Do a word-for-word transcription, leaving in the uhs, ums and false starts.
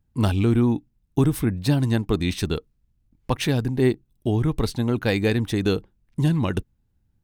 നല്ലൊരു ഒരു ഫ്രിഡ്ജാണ് ഞാൻ പ്രതീക്ഷിച്ചത്, പക്ഷേ അതിന്റെ ഓരോ പ്രശ്നങ്ങൾ കൈകാര്യം ചെയ്ത് ഞാൻ മടു